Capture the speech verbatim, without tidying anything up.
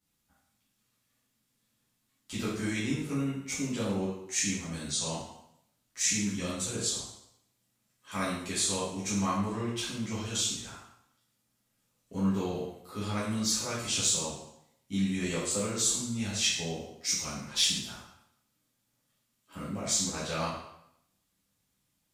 기독교인인 그는 총장으로 취임하면서 취임 연설에서 하나님께서 우주 만물을 창조하셨습니다. 오늘도 그 하나님은 살아계셔서 인류의 역사를 섭리하시고 주관하십니다 하는 말씀을 하자